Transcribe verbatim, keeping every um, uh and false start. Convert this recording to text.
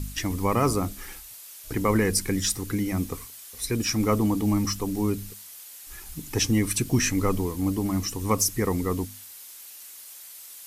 чем в два раза прибавляется количество клиентов. В следующем году мы думаем, что будет, точнее в текущем году, мы думаем, что в двадцать первом году